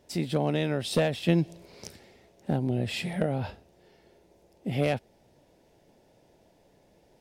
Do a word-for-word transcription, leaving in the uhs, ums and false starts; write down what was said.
Message on intercession. I'm going to share a half